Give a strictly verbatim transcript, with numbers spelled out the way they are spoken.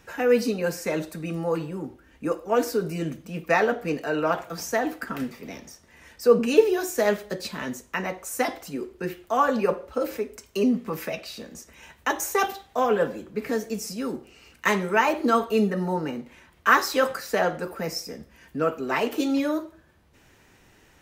encouraging yourself to be more you. You're also de developing a lot of self-confidence. So give yourself a chance and accept you with all your perfect imperfections. Accept all of it because it's you. And right now in the moment, ask yourself the question, not liking you,